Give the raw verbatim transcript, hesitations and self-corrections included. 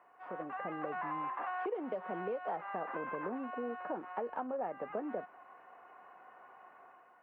Shirin kallabi, shirin da kan leƙa saƙo da lungu kan al'amura daban-daban.